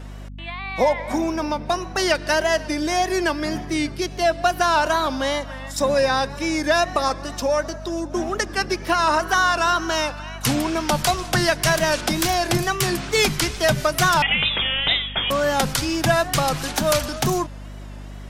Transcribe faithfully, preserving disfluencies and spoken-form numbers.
हो खून में पंपिया करे दिलेरी न मिलती किते बाजारा में, सोया की रे बात छोड़ तू ढूंढ के दिखा हजारा में। खून में पंपिया करे दिलेरी न मिलती किते बाजार, सोया की रे बात छोड़ तू